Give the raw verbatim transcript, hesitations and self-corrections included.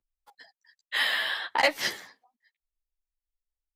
I've